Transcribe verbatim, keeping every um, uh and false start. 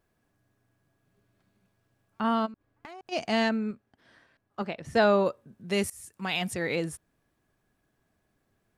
Um, I am okay, so this my answer is